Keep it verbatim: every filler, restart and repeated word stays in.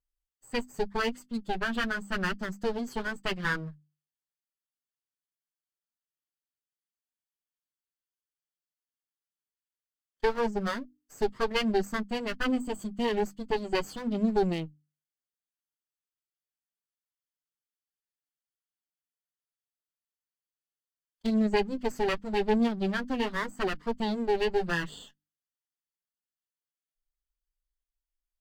C'est ce qu'a expliqué Benjamin Samat en story sur Instagram. Heureusement, ce problème de santé n'a pas nécessité l'hospitalisation du nouveau-né. Il nous a dit que cela pouvait venir d'une intolérance à la protéine de lait de vache.